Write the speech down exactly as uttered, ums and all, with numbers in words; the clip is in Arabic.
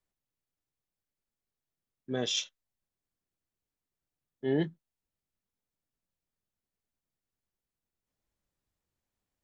ماشي. مم.